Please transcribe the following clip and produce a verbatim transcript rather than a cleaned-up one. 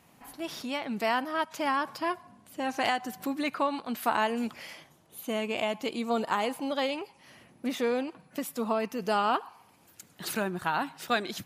Herzlich hier im Bernhard-Theater, sehr verehrtes Publikum und vor allem sehr geehrte Yvonne Eisenring. Wie schön bist du heute da? Ich freue mich auch. Ich freue mich. Ich